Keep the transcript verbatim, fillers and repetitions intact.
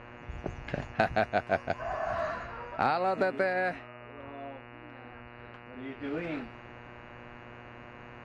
Halo Teteh. What are you doing?